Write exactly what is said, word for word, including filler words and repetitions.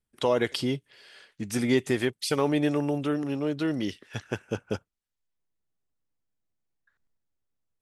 escritório aqui e desliguei a T V, porque senão o menino não, dormi, não ia dormir.